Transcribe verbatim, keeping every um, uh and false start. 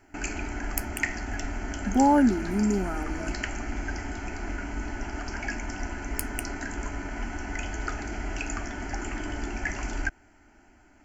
Bọ́ọ̀lù nínú àwọ̀n.